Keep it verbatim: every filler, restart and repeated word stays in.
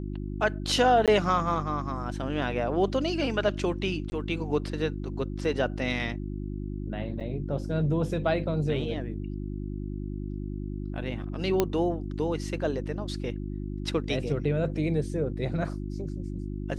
अच्छा, अरे हाँ हाँ हाँ हाँ, समझ में आ गया। वो तो नहीं कहीं मतलब चोटी चोटी को गुत्से से गुत्से जाते हैं। नहीं नहीं, तो उसके दो सिपाही कौन से नहीं हुए? है अभी भी। अरे हाँ, नहीं वो दो दो हिस्से कर लेते हैं ना उसके, छोटी ए, के। छोटी मतलब तीन हिस्से होते हैं ना।